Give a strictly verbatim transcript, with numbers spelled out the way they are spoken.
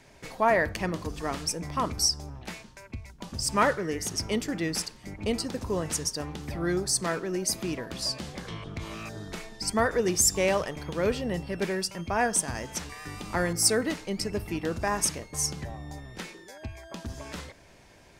require chemical drums and pumps. Smart Release is introduced into the cooling system through Smart Release feeders. Smart Release scale and corrosion inhibitors and biocides are inserted into the feeder baskets.